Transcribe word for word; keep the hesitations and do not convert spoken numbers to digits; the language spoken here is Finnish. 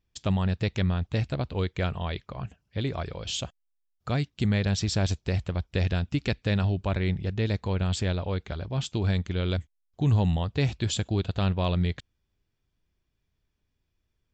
ja tekemään tehtävät oikeaan aikaan, eli ajoissa. Kaikki meidän sisäiset tehtävät tehdään tiketteinä hupariin ja delegoidaan siellä oikealle vastuuhenkilölle. Kun homma on tehty, se kuitataan valmiiksi.